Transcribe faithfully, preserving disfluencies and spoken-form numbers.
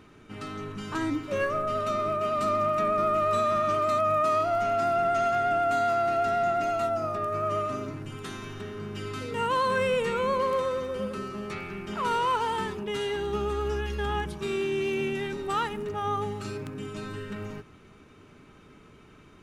And you.